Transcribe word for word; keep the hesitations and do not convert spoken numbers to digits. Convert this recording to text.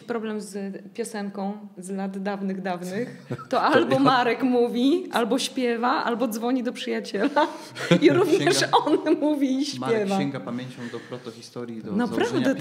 problem z piosenką z lat dawnych, dawnych, to albo Marek mówi, albo śpiewa, albo dzwoni do przyjaciela i również sięga, on mówi i śpiewa. Marek sięga pamięcią do protohistorii, do Naprawdę,